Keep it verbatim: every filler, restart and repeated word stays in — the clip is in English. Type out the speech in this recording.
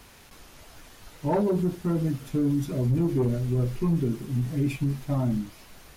All of the permit tombs of Nubia were plundered in ancient times.